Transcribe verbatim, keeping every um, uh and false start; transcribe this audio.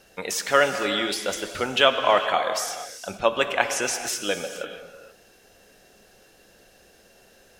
is currently used as the Punjab Archives, and public access is limited.